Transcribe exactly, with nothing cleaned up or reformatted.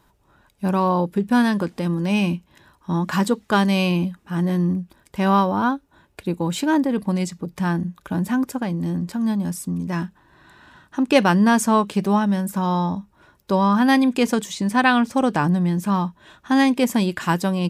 여러 불편한 것 때문에 어, 가족 간의 많은 대화와 그리고 시간들을 보내지 못한 그런 상처가 있는 청년이었습니다. 함께 만나서 기도하면서 또 하나님께서 주신 사랑을 서로 나누면서 하나님께서 이 가정에